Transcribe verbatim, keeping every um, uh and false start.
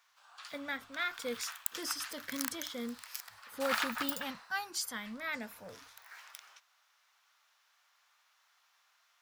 In mathematics, this is the condition for it to be an Einstein manifold.